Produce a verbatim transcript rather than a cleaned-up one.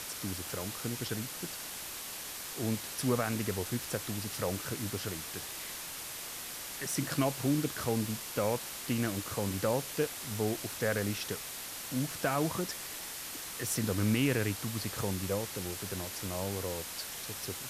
achtzigtausend Franken überschreiten und Zuwendungen, die fünfzehntausend Franken überschreiten. Es sind knapp hundert Kandidatinnen und Kandidaten, die auf dieser Liste auftauchen. Es sind aber mehrere tausend Kandidaten, die für den Nationalrat zur